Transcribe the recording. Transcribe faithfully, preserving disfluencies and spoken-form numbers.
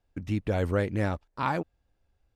deep dive right now. I